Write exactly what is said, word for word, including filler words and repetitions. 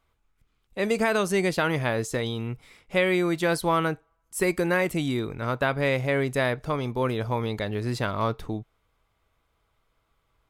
M V 开头是一个小女孩的声音 Harry we just wanna say goodnight to you， 然后搭配 Harry 在透明玻璃的后面，感觉是想要突